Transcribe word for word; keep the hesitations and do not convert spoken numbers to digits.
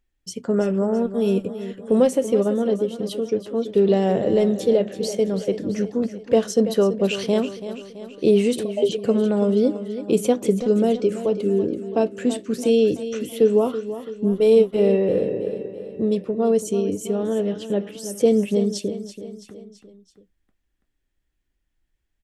C'est comme avant et pour moi, ça, c'est vraiment la définition, je pense, de la l'amitié la plus saine, en fait, où du coup, personne se reproche rien et juste on agit comme on a envie et certes, c'est dommage des fois de pas plus pousser et plus se voir, mais heu, mais pour moi, ouais, c'est c'est vraiment la version la plus saine d'une amitié.